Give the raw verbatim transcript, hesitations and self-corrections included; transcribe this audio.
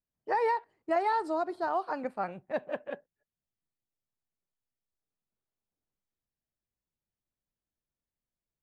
Ja, ja, ja, ja, so habe ich ja auch angefangen.